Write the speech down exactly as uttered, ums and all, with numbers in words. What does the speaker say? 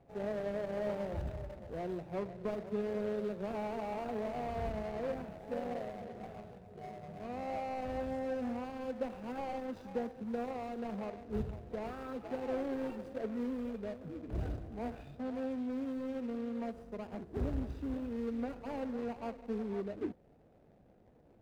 والحبك الغاية يا حسين هذا حاشدك لا نهر يتكاثر بسبيله محرمين المصرع تمشي مع العقيلة